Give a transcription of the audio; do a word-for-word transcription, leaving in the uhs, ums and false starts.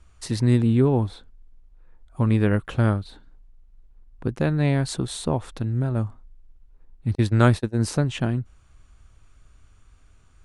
This is nearly yours, only there are clouds, but then they are so soft and mellow. It is nicer than sunshine.